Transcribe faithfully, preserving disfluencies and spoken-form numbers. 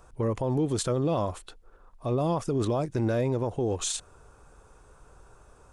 whereupon Wolverstone laughed, a laugh that was like the neighing of a horse.